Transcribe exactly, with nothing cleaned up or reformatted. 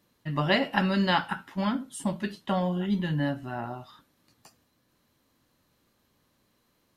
Bray amena à point son petit Henri de Navarre.